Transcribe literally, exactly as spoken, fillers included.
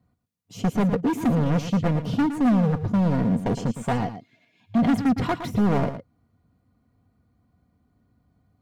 She said that recently she'd been canceling her plans that she'd set, and as we talked through it,